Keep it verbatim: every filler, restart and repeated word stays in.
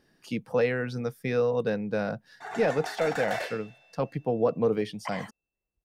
key players in the field. And uh, yeah, let's start there. Sort of tell people what motivation science is.